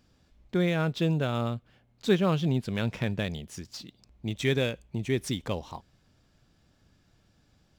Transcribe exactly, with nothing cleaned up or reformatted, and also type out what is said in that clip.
对啊，真的啊，最重要的是你怎么样看待你自己，你觉得你觉得自己够好。